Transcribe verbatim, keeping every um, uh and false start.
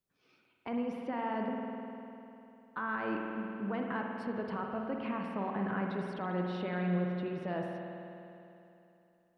And he said, I went up to the top of the castle and I just started sharing with Jesus